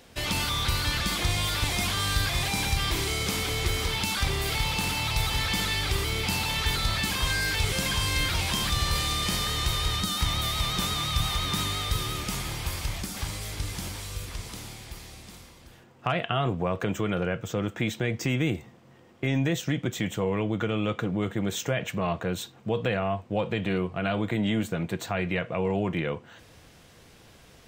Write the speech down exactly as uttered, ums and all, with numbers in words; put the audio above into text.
Hi and welcome to another episode of Peacemake T V. In this Reaper tutorial we're going to look at working with stretch markers, what they are, what they do and how we can use them to tidy up our audio.